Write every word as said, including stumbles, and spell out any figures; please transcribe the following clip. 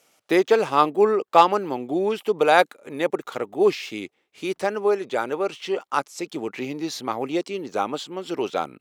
تیچل، ہانگُل، common mongoose تہٕ black naped خرگوش ہِوۍ ہیٚتھن وٲلۍ جانور چھِ اتھ سیٚکہِ وٕڈرِ ہِنٛدِس ماحولیٲتی نِظامس منٛز روزان۔